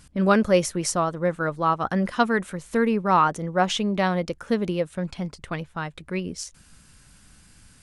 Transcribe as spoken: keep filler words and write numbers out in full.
In one place we saw the river of lava uncovered for thirty rods and rushing down a declivity of from ten to twenty-five degrees.